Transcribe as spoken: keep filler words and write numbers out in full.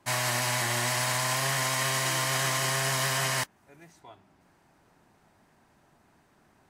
And this one.